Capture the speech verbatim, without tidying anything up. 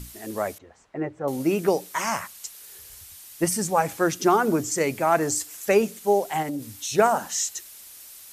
and righteous. And it's a legal act. This is why First John would say God is faithful and just